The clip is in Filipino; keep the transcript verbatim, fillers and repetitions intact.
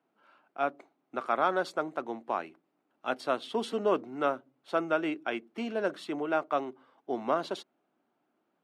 at nakaranas ng tagumpay. At sa susunod na sandali ay tila nagsimula kang umasa